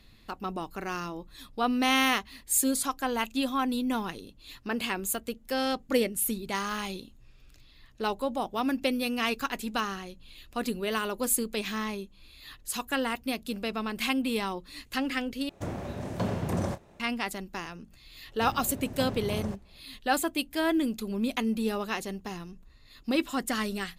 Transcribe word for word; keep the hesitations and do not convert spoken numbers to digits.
กลับมาบอกเราว่าแม่ซื้อช็อกโกแลตยี่ห้อนี้หน่อยมันแถมสติกเกอร์เปลี่ยนสีได้เราก็บอกว่ามันเป็นยังไงเขาอธิบายพอถึงเวลาเราก็ซื้อไปให้ช็อกโกแลตเนี่ยกินไปประมาณแท่งเดียวทั้งทั้งที่แท่งค่ะอาจารย์แปมแล้วเอาสติกเกอร์ไปเล่นแล้วสติกเกอร์หนึ่งถุงมันมีอันเดียวอะค่ะอาจารย์แปมไม่พอใจไง